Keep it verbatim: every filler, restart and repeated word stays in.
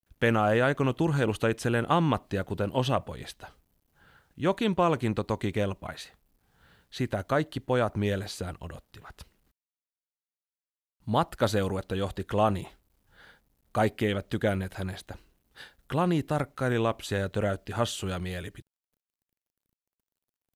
Pena ei aikonut urheilusta itselleen ammattia kuten osa pojista. Jokin palkinto toki kelpaisi. Sitä kaikki pojat mielessään odottivat. Matkaseuruetta johti Klani. Kaikki eivät tykänneet hänestä. Klani tarkkaili lapsia ja töräytti hassuja mielipiteitä.